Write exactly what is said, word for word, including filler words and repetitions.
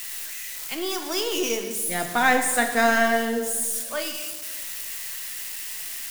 And he leaves. Yeah, bye, suckers. Like,